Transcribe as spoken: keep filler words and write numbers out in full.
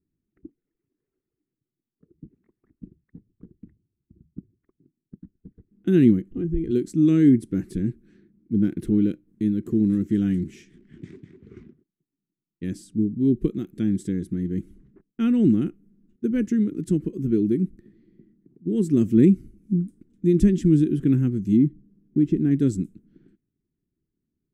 Anyway, I think it looks loads better with that toilet in the corner of your lounge. Yes, we'll, we'll put that downstairs maybe. And on that, the bedroom at the top of the building was lovely. The intention was it was going to have a view, which it now doesn't.